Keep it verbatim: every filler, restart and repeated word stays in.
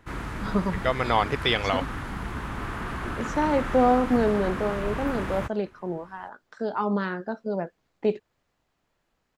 มันก็มานอนที่เตียงเราใช่ใช่ตัวเหมือนเหมือนตัวนี้ก็เหมือนตัวสลิดของหนูค่ะคือเอามาก็คือแบบติด